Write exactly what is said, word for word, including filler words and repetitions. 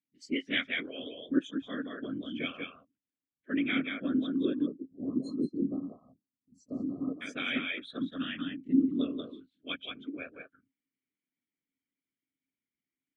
It's after all, we're so hard on one's job, turning out one's good, outside sometime in clothes, watching the weather.